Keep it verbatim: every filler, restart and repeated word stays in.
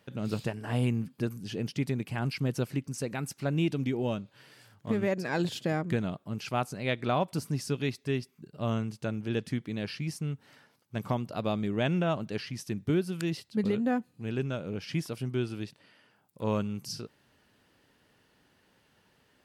Und dann sagt er, nein, da entsteht hier eine Kernschmelze, da fliegt uns der ganze Planet um die Ohren. Und, wir werden alle sterben. Genau. Und Schwarzenegger glaubt es nicht so richtig und dann will der Typ ihn erschießen. Dann kommt aber Miranda und erschießt den Bösewicht. Melinda. Oder, Melinda oder schießt auf den Bösewicht. Und